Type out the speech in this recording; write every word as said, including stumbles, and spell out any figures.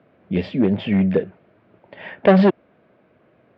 也是源自于冷。但是